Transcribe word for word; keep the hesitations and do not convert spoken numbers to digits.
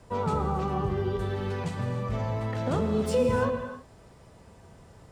こんにちは。